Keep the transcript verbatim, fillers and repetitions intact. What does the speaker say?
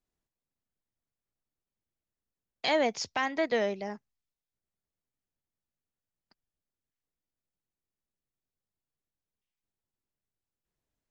Evet, bende de öyle.